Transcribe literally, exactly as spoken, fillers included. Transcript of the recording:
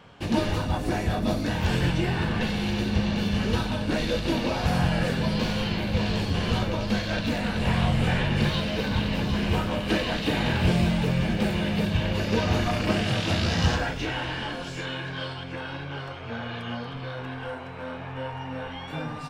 I'm afraid of a man again. I'm afraid of the world. I'm afraid I can't help it. I'm afraid I can't. I'm afraid of a man again.